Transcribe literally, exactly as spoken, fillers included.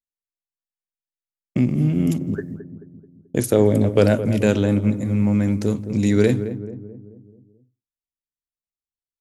Mm, está buena para mirarla en un, en un momento libre.